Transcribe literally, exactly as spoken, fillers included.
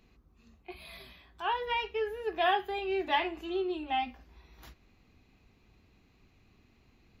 I was like, is this girl saying he's done cleaning? Like,